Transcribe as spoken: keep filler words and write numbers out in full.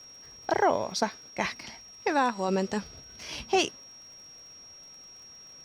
Roosa Kähkönen. Hyvää huomenta. Hei,